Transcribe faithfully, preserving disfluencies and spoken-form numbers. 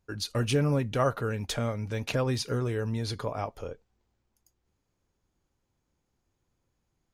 are generally darker in tone than Kelly's earlier musical output.